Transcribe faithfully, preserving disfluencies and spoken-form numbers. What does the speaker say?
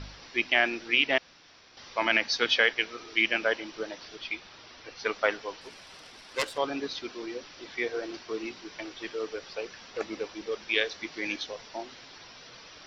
we can read and from an Excel sheet, it will read and write into an Excel sheet, Excel file workbook. That's all in this tutorial. If you have any queries, you can visit our website w w w dot b i s p trainings dot com.